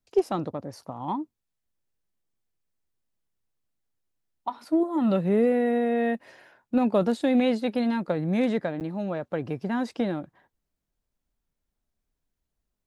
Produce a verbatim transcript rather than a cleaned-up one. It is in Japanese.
キキさんとかですか？あ、そうなんだ。へえ。なんか私のイメージ的になんかミュージカル、日本はやっぱり劇団四季の